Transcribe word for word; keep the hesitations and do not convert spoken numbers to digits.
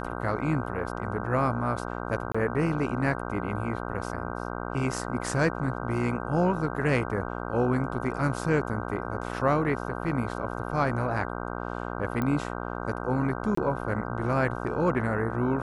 practical interest in the dramas that were daily enacted in his presence, his excitement being all the greater owing to the uncertainty that shrouded the finish of the final act, a finish that only too often belied the ordinary rules